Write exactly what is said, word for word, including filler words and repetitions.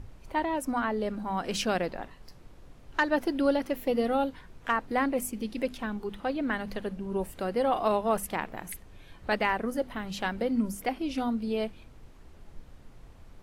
بیشتر از معلم‌ها اشاره دارد. البته دولت فدرال قبلا رسیدگی به کمبودهای مناطق دورافتاده را آغاز کرده است و در روز پنجشنبه نوزدهم ژانویه